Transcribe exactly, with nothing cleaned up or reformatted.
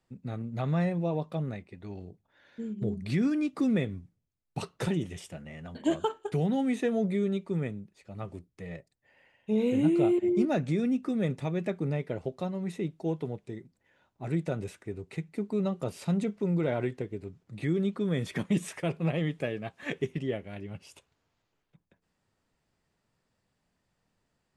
な、名前はわかんないけど、もううんうん。牛肉麺ばっかりでしたね。なんか、どの店も牛肉麺しかなくって。で、なんか、今ええ牛肉麺食べたくないから他の店行こうと思って歩いたんですけど、結局なんかさんじゅっぷんぐらい歩いたけど、牛肉麺しか見つからないみたいなエリアがありました。